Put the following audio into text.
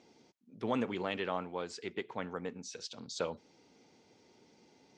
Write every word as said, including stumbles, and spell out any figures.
the one that we landed on was a Bitcoin remittance system. So